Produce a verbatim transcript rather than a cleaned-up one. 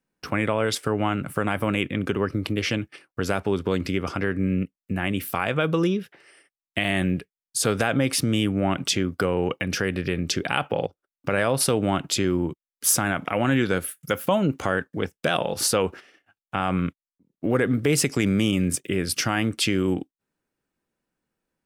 twenty dollars for one for an iPhone eight in good working condition, whereas Apple was willing to give one hundred ninety-five dollars, I believe. And so that makes me want to go and trade it into Apple. But I also want to sign up. I want to do the the phone part with Bell. So um, what it basically means is trying to